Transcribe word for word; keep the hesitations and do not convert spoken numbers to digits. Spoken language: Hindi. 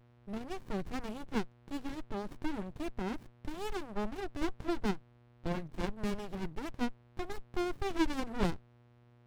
मैंने सोचा नहीं था कि यह टोस्टी उनके पास कई रंगों में उपलब्ध होगा और जब मैंने यह देखा तो मैं काफी हैरान हुआ।